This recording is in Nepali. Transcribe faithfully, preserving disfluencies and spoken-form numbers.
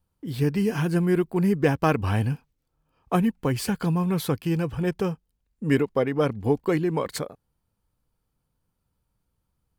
यदि आज मेरो कुनै व्यापार भएन अनि पैसा कमाउन सकिएन भने त मेरो परिवार भोकैले मर्छ।